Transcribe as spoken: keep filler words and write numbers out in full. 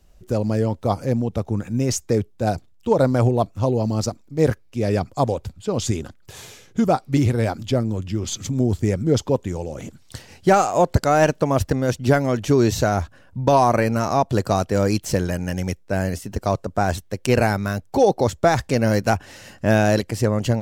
suunnitelma, jonka ei muuta kuin nesteyttää tuoremehulla haluamaansa merkkiä ja avot. Se on siinä. Hyvä vihreä Jungle Juice smoothie myös kotioloihin. Ja ottakaa ehdottomasti myös Jungle Juice baarin applikaatio itsellenne, nimittäin sitä kautta pääsette keräämään kookospähkinöitä, eli siellä on Jungle